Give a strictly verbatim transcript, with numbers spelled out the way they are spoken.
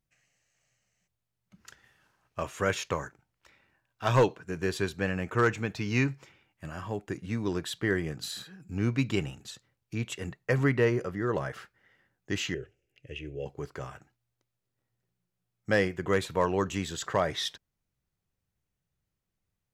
A fresh start. I hope that this has been an encouragement to you, and I hope that you will experience new beginnings each and every day of your life this year as you walk with God. May the grace of our Lord Jesus Christ